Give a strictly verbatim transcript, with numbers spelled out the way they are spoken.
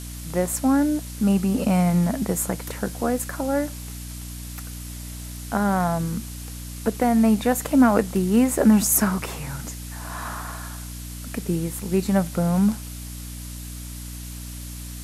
this one, maybe in this like turquoise color. Um, but then they just came out with these, and they're so cute. Look at these, Legion of Boom.